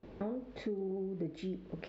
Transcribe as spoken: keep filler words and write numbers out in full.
down to the jeep. Okay.